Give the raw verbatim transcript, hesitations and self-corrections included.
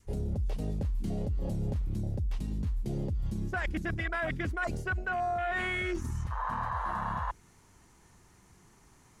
Circuit of the Americas, make some noise!